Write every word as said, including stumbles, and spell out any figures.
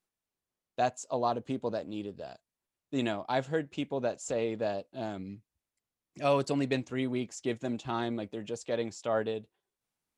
that's a lot of people that needed that. You know, I've heard people that say that, um, oh, it's only been three weeks, give them time, like they're just getting started.